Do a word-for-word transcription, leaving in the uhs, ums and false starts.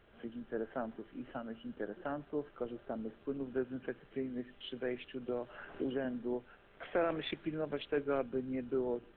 interesantów i samych interesantów. Korzystamy z płynów dezynfekcyjnych przy wejściu do urzędu. Staramy się pilnować tego, aby nie było